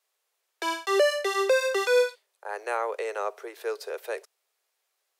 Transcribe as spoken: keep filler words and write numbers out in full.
And now in our pre-filter effects